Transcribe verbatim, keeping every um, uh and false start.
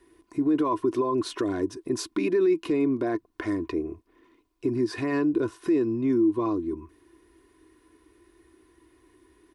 He went off with long strides, and speedily came back panting, in his hand a thin new volume.